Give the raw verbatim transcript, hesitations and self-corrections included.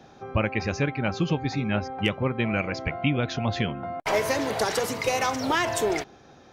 para que se acerquen a sus oficinas y acuerden la respectiva exhumación. Ese muchacho sí que era un macho.